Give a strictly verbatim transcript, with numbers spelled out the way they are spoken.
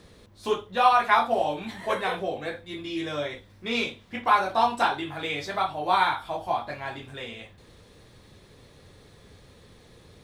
สุดยอดครับผมคนอย่างผมเนี่ยยินดีเลยนี่พี่ปลาจะต้องจัดริมทะเลใช่ป่ะเพราะว่าเขาขอแต่งงานริมทะเล